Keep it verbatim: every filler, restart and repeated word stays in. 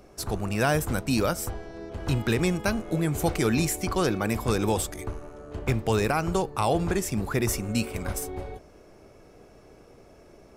Las comunidades nativas implementan un enfoque holístico del manejo del bosque, empoderando a hombres y mujeres indígenas,